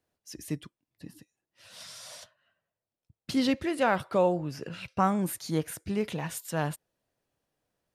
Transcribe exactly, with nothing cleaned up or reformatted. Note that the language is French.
C'est, c'est tout. C'est, c'est... Puis j'ai plusieurs causes, je pense, qui expliquent la situation.